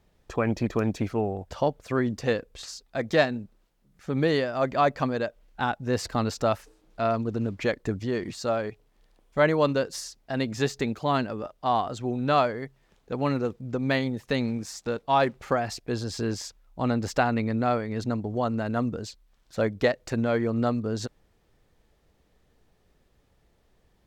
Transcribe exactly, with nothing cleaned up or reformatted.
twenty twenty-four. Top three tips. Again, for me, I, I come at it at this kind of stuff um, with an objective view. So for anyone that's an existing client of ours will know that one of the, the main things that I press businesses on understanding and knowing is, number one, their numbers. So get to know your numbers.